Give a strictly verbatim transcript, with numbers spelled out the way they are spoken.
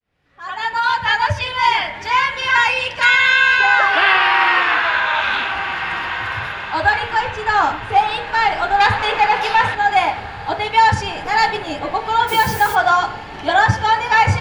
お手拍子並びにお心拍子のほどよろしくお願いします。